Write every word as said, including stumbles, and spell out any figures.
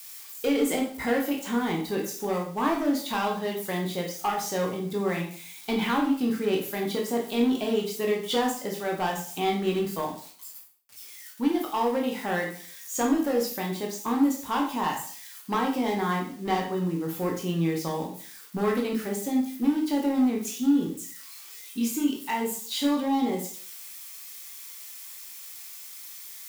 It is a perfect time to explore why those childhood friendships are so enduring and how you can create friendships at any age that are just as robust and meaningful. We have already heard some of those friendships on this podcast. Micah and I met when we were fourteen years old. Morgan and Kristen knew each other in their teens. You see, as children, as